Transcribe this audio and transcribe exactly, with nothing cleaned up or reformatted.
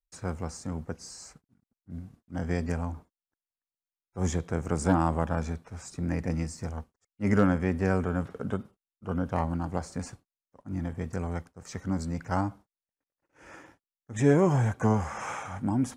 se vlastně vůbec nevědělo. To, že to je vrozená vada, že to s tím nejde nic dělat. Nikdo nevěděl, do, ne, do, do nedávna vlastně se to ani nevědělo, jak to všechno vzniká. Takže jo, jako mám